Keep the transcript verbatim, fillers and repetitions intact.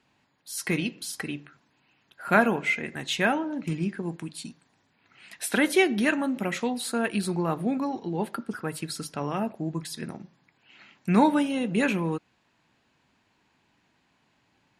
Скрип, скрип. Хорошее начало великого пути. Стратег Герман прошелся из угла в угол, ловко подхватив со стола кубок с вином. Новое бежевого